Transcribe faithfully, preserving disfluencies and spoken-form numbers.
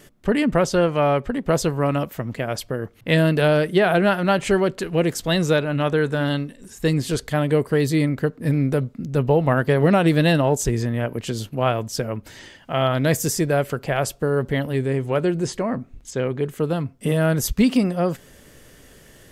Pretty impressive, uh, pretty impressive run up from Casper. And uh, yeah, I'm not, I'm not sure what to, what explains that, and other than things just kind of go crazy in in the the bull market. We're not even in alt season yet, which is wild. So uh, nice to see that for Casper. Apparently they've weathered the storm, so good for them. And speaking of